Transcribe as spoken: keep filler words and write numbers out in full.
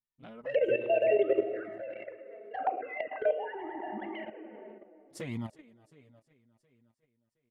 la verdad. Sí, no.